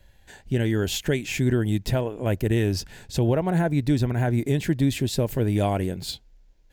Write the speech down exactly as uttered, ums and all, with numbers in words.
you know, you're a straight shooter and you tell it like it is. So what I'm going to have you do is I'm going to have you introduce yourself for the audience.